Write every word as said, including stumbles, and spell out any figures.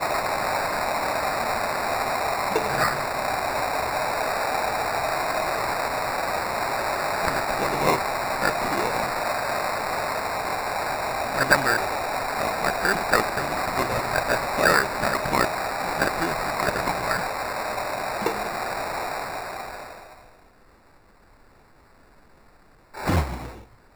Remember, my first posting was the one at that Sierra Airport. That was incredible more.